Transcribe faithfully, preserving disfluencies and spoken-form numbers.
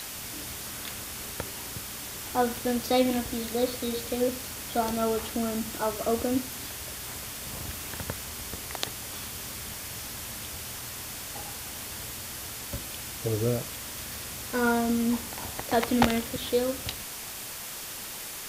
I've been saving up these lists too, so I know which one I'll open. What is that? Um, Captain America's shield.